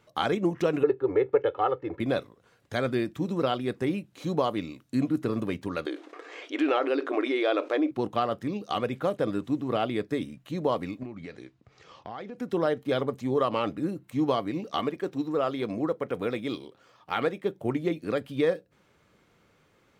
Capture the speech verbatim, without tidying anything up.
அரை நூற்றாண்டுகளுக்கு மேற்பட்ட காலத்தின் பின்னர் தனது தூதுவர் ஆலயத்தை கியூபாவில் இன்று திறந்து வைத்துள்ளது. இரு நாடுகளுக்கும் இடையேயான பனிப்போர் காலத்தில் அமெரிக்கா தனது தூதுவர் ஆலயத்தை கியூபாவில் மூடியது. ஆயிரத்தி தொள்ளாயிரத்தி அறுபத்தி ஓராம் ஆண்டு கியூபாவில் அமெரிக்க தூதுவர் ஆலயம் மூடப்பட்ட வேளையில் அமெரிக்க கொடியை இறக்கிய